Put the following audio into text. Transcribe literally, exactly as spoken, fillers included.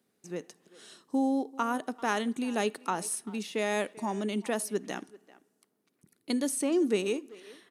with, who are apparently like us. We share common interests with them. In the same way,